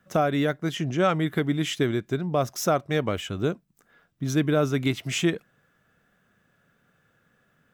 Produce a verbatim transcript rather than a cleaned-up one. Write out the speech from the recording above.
tarihi yaklaşınca Amerika Birleşik Devletleri'nin baskısı artmaya başladı. Biz de biraz da geçmişi